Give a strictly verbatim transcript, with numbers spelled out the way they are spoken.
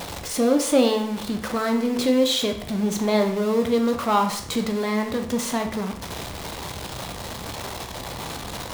So saying, he climbed into his ship, and his men rowed him across to the land of the Cyclops.